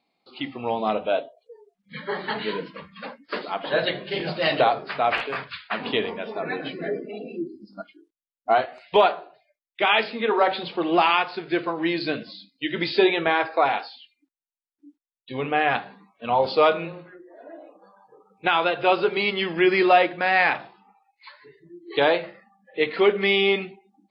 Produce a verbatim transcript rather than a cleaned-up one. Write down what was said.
Keep from rolling out of bed. Stop That's shit. a kickstand. Stop, stop shit. I'm kidding. That's not really true. It's not true. All right? But guys can get erections for lots of different reasons. You could be sitting in math class, doing math, and all of a sudden, now that doesn't mean you really like math. Okay? It could mean